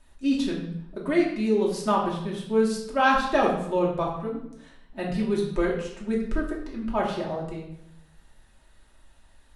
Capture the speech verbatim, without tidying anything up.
Eton, a great deal of snobbishness was thrashed out of Lord Buckram, and he was birched with perfect impartiality.